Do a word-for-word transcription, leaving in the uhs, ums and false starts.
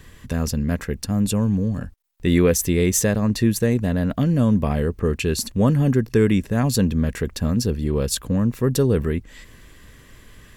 one thousand metric tons or more. The U S D A said on Tuesday that an unknown buyer purchased one hundred thirty thousand metric tons of U S corn for delivery